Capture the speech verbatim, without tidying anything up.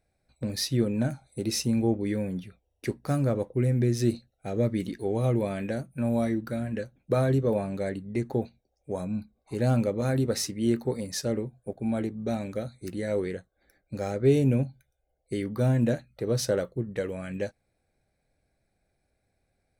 mu nsi yonna erisinga obuyonjo, kyokka ng'abakulembeze ababiri owa Rwanda n'owa Uganda baali bawangaaliddeko wamu era nga baali basibyeko ensalo okumala ebbanga eryawera, ng'abeeno e Uganda tebasala kudda Rwanda.